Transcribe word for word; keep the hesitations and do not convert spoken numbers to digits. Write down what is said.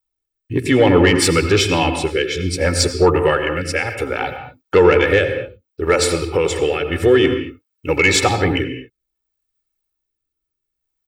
If you want to read some additional observations and supportive arguments after that, go right ahead. The rest of the post will lie before you. Nobody's stopping you.